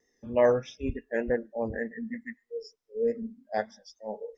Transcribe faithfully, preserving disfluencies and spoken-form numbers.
largely dependent on an individual's ability to access knowledge.